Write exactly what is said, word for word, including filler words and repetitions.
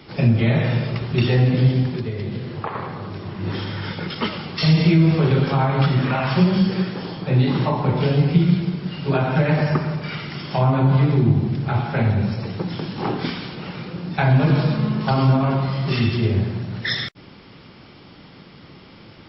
And guests presenting today. Thank you for your kind introduction and this opportunity to address all of you as friends. I'm much honored to be here.